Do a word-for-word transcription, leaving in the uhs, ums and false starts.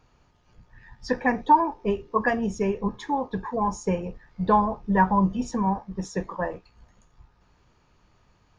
Ce canton est organisé autour de Pouancé dans l'arrondissement de Segré.